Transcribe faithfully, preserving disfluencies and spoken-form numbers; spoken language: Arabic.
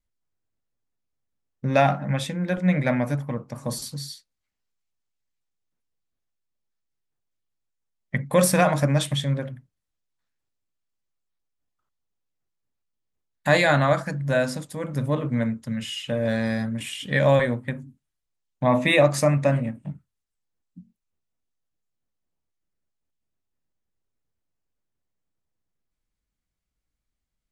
لا، ماشين ليرنينج لما تدخل التخصص. الكورس لا، ما خدناش ماشين ليرنينج. ايوه، انا واخد سوفت وير ديفلوبمنت، مش آه، مش اي اي وكده. ما هو في اقسام تانية.